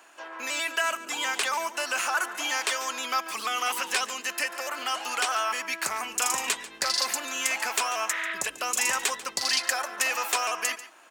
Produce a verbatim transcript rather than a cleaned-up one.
नी डरदियां क्यों दिल हरदियां क्यों नी मैं फुलाना सजा दूं जिथे तुरना तुरा बेबी calm down कत हुन्नी ए खफा जट्टां दे आ पुत्त पूरी कर दे वफा बेबी